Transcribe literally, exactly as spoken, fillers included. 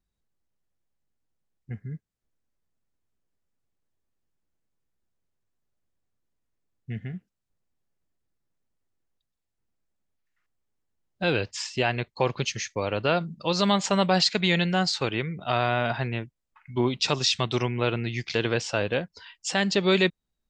Hı hı. Hı hı. Evet, yani korkunçmuş bu arada. O zaman sana başka bir yönünden sorayım. Aa, hani bu çalışma durumlarını, yükleri vesaire. Sence böyle